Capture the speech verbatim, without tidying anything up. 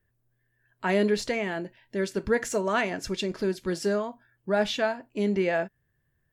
I understand there's the BRICS alliance, which includes Brazil, Russia, India,